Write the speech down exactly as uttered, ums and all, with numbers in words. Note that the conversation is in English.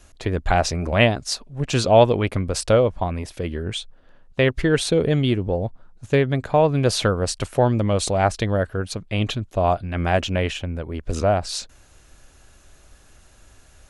To the passing glance, which is all that we can bestow upon these figures, they appear so immutable that they have been called into service to form the most lasting records of ancient thought and imagination that we possess.